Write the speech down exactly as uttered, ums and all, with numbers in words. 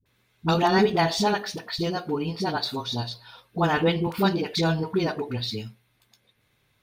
Haurà d'evitar-se l'extracció de purins de les fosses, quan el vent bufa en direcció al nucli de població.